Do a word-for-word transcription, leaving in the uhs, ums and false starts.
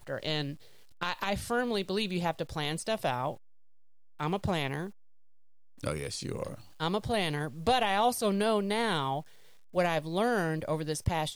after. And I, I firmly believe you have to plan stuff out. I'm a planner. Oh, yes, you are. I'm a planner. But I also know now what I've learned over this past